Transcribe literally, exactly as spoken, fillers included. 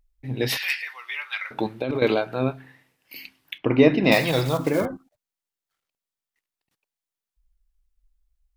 les volvieron a repuntar de la nada. Porque ya tiene años, ¿no? Creo.